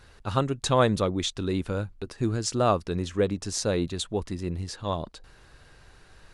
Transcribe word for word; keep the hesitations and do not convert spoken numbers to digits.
A hundred times I wished to leave her, but who has loved and is ready to say just what is in his heart?